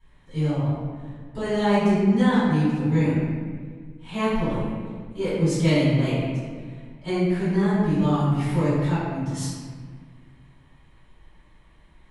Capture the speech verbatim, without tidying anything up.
Ill, but I did not leave the room. Happily, it was getting late, and could not be long before the curtain